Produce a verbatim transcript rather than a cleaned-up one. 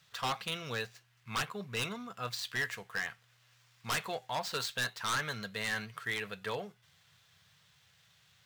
talking with Michael Bingham of Spiritual Cramp. Michael also spent time in the band Creative Adult,